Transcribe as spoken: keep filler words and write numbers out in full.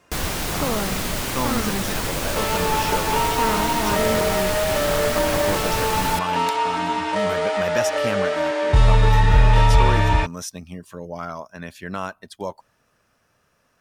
Cool. Film is an example that I opened the show with. Oh, a couple of us that come to mind. Um, my, my best camera app, you're probably familiar with that story if you've been listening here for a while. And if you're not, it's welcome.